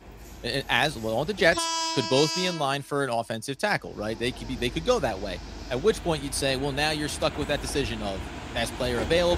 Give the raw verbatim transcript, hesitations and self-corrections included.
as well, the Jets could both be in line for an offensive tackle, right? They could be, they could go that way. At which point you'd say, well, now you're stuck with that decision of best player available.